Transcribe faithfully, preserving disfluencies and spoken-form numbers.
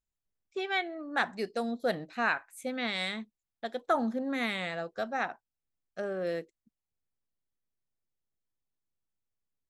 ที่มันแบบอยู่ตรงสวนผักใช่ไหมแล้วก็ตรงขึ้นมาแล้วก็แบบเออ